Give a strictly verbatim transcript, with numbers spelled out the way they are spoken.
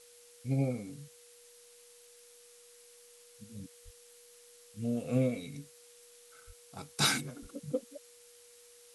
うん。うん。うんうん。あった。